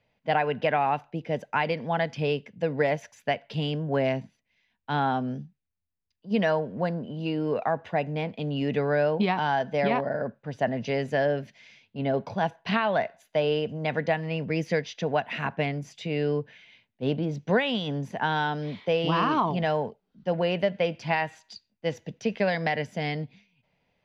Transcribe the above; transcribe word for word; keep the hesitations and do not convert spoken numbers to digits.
that I would get off because I didn't want to take the risks that came with, um, you know, when you are pregnant in utero, yeah. uh, there yeah. were percentages of, you know, cleft palates. They've never done any research to what happens to babies' brains. Um, they, wow. you know, the way that they test this particular medicine